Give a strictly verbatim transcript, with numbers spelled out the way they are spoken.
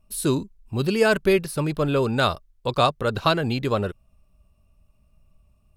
సు ముదలియార్పేట్ సమీపంలో ఉన్న ఒక ప్రధాన నీటి వనరు.